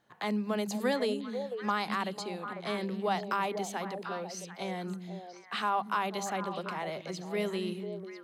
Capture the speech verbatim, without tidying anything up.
And when it's really my attitude and what I decide to post and how I decide to look at it is really